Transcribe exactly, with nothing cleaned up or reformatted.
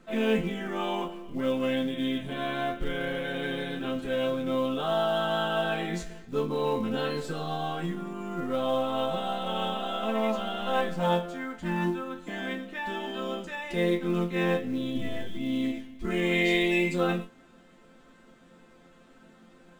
A hero, well, when did it happen? I'm telling no lies. The moment I saw you rise, I tapped you to the candle. Take a look at me, heavy brains on